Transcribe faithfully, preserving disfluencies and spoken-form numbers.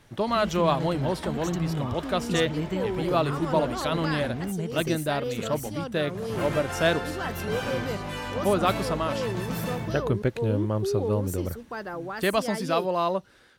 Tomáš Joe a mojím hosťom v olympijskom podcaste je bývalý futbalový kanonier, legendárny Robo Vitek, Robert Servus. Povedz, ako sa máš? Ďakujem pekne, mám sa veľmi dobre. Teba som si zavolal,